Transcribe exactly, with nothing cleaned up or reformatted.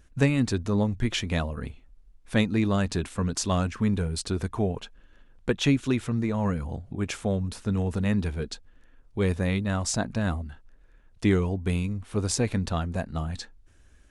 They entered the long picture gallery, faintly lighted from its large windows to the court, but chiefly from the oriel which formed the northern end of it, where they now sat down, the Earl being, for the second time that night,